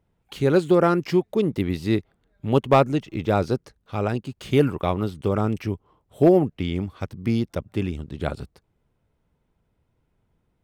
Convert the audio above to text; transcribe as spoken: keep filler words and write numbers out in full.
کھیلَس دوران چھُ کُنہِ تہِ وِزِ مُتبادلٕچ اجازت، حالانٛکہِ کھیل رُکاونَس دوران چھُ ہوم ٹیم حتمی تبدیلی ہُنٛد اجازت۔